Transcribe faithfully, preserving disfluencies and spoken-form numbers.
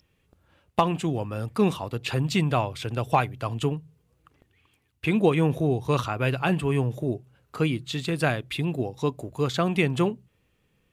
帮助我们更好地沉浸到神的话语当中。苹果用户和海外的安卓用户可以直接在苹果和谷歌商店中